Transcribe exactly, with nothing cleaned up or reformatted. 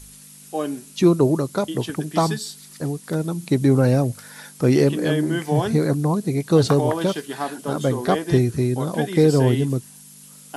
chưa đủ đợt cấp độ trung tâm. Em có nắm kịp điều này không? Tại vì em, em theo em nói thì cái cơ sở vật chất à, bằng cấp thì thì nó ok rồi, nhưng mà